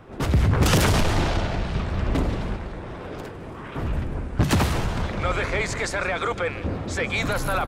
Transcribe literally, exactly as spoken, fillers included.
No dejéis que se reagrupen. Seguid hasta la